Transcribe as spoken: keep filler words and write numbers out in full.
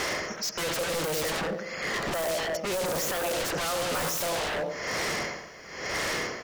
spiritual condition, but to be able to study as well with my soul.